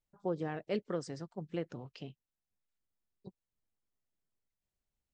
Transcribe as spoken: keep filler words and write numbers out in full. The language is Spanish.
apoyar el proceso completo, ok.